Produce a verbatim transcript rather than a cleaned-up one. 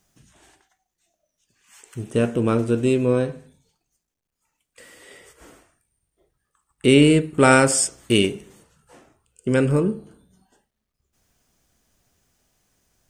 এতিয়া তোমাক যদি মই a plus a কিমান হল